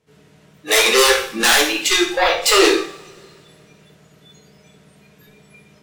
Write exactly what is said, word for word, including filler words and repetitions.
negative ninety-two point two.